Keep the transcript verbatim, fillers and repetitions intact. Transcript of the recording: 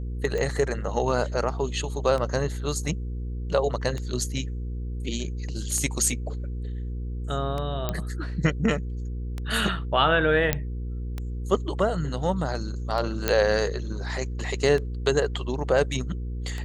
في الآخر إن هو راحوا يشوفوا بقى مكان الفلوس دي، لقوا مكان الفلوس دي في السيكو سيكو. اه وعملوا ايه؟ فضلوا بقى إن هو مع ال مع ال الح- الحكاية بدأت تدور بقى بيهم،